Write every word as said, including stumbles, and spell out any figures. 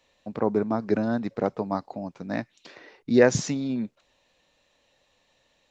um problema grande para tomar conta, né? E assim,